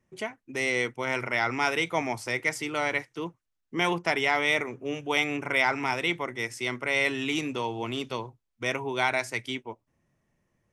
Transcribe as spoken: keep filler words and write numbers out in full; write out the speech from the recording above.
de pues el Real Madrid, como sé que sí lo eres tú. Me gustaría ver un buen Real Madrid porque siempre es lindo, bonito ver jugar a ese equipo.